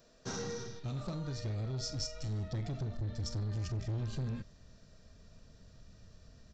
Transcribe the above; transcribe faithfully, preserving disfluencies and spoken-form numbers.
Anfang des Jahres ist die Decke der protestantischen Kirche